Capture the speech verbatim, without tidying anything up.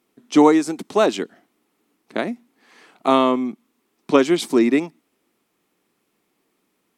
Joy isn't pleasure, okay? Um, pleasure is fleeting.